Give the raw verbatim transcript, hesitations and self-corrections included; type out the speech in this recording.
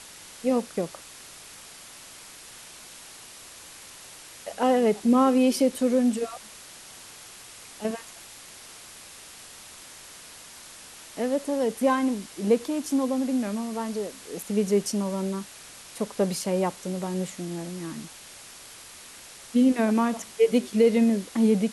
Yok yok. E, Evet, mavi, yeşil, turuncu. Evet. Evet evet, yani leke için olanı bilmiyorum ama bence sivilce için olanına çok da bir şey yaptığını ben düşünüyorum yani. Bilmiyorum artık yediklerimiz,